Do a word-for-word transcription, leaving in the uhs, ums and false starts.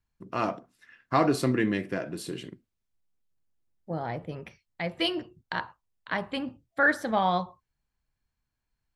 up. How does somebody make that decision? Well, I think, I think, uh, I think, first of all,